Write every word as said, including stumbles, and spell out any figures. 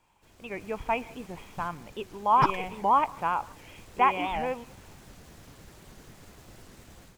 And you go, your face is a sun. It lights, yeah. it lights up. That yeah. is her